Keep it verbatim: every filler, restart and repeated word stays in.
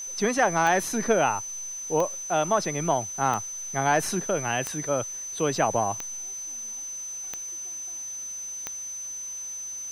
请问一下，哪来刺客啊？我呃冒险联盟啊，哪来刺客？哪来刺客？说一下好不好？